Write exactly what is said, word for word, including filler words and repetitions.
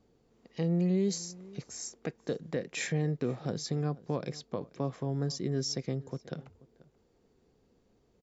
analysts expect that trend to hurt Singapore's export performance in the second quarter